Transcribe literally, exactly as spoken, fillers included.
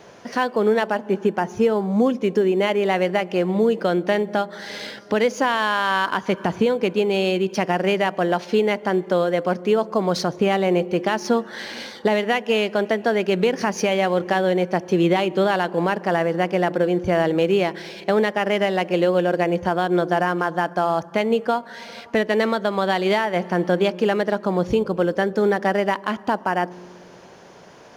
con una participación multitudinaria y la verdad que muy contentos por esa aceptación que tiene dicha carrera por los fines tanto deportivos como sociales en este caso. La verdad que contentos de que Berja se haya volcado en esta actividad y toda la comarca, la verdad que la provincia de Almería. Es una carrera en la que luego el organizador nos dará más datos técnicos, pero tenemos dos modalidades, tanto diez kilómetros como cinco, por lo tanto una carrera apta para